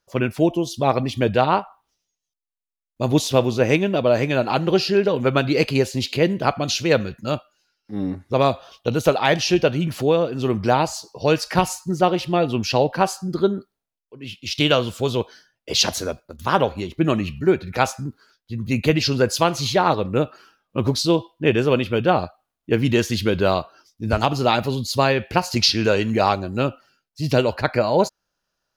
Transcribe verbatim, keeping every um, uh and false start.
von den Fotos waren nicht mehr da. Man wusste zwar, wo sie hängen, aber da hängen dann andere Schilder. Und wenn man die Ecke jetzt nicht kennt, hat man es schwer mit, ne? Mhm. Aber dann ist dann ein Schild, das hing vorher in so einem Glasholzkasten, sag ich mal, so einem Schaukasten drin. Und ich, ich stehe da so vor so, ey Schatze, das, das war doch hier, ich bin doch nicht blöd. Den Kasten, den, den kenne ich schon seit zwanzig Jahren, ne? Und dann guckst du so, nee, der ist aber nicht mehr da. Ja, wie, der ist nicht mehr da? Und dann haben sie da einfach so zwei Plastikschilder hingehangen, ne? Sieht halt auch kacke aus.